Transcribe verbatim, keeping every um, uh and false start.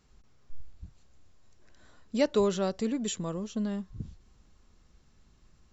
я тоже а ты любишь мороженое